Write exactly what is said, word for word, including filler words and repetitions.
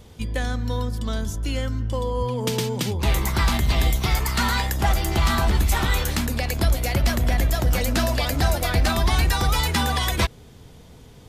Necesitamos más tiempo. M I A N I, running out of time. We gotta go, we gotta go, we gotta go, we gotta go, we gotta go, we gotta go, we gotta go, we gotta go.